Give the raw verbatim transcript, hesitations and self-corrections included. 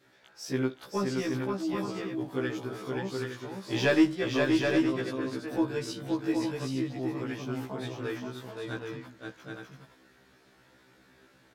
C'est le troisième au Collège de France. Et j'allais dire, j'allais j'allais dire que progressivité au Collège de France, on a eu un tout.